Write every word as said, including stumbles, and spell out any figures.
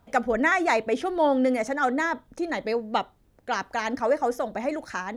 กับหัวหน้าใหญ่ไปชั่วโมงนึงเนี่ยฉันเอาหน้าที่ไหนไปแบบกราบกรานเขาให้เขาส่งไปให้ลูกค้า